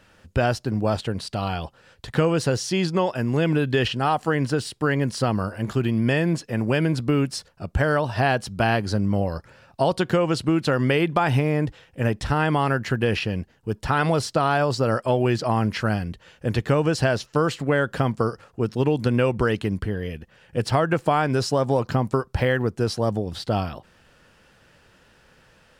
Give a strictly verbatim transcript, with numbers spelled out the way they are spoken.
best in Western style. Tecovas has seasonal and limited edition offerings this spring and summer, including men's and women's boots, apparel, hats, bags, and more. All Tecovas boots are made by hand in a time-honored tradition with timeless styles that are always on trend. And Tecovas has first wear comfort with little to no break-in period. It's hard to find this level of comfort paired with this level of style.